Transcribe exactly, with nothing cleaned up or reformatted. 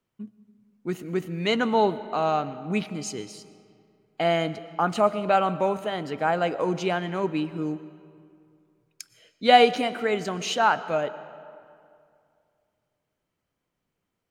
with with minimal um, weaknesses. And I'm talking about on both ends. A guy like O G Anunoby who, yeah, he can't create his own shot, but